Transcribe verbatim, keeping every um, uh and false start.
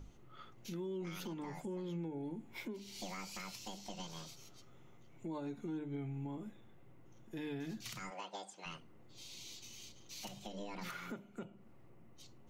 Ne oldu sana Kozmo? Sivas affetti beni. Vay garibim vay. Ee? Dalga geçme. Dökülüyorum.